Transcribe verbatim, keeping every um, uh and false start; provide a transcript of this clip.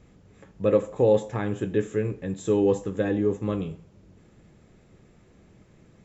But of course times were different and so was the value of money.